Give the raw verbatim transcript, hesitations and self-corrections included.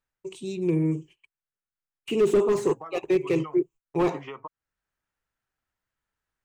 qui ne, qui ne sont pas sortis avec quelques... Ouais.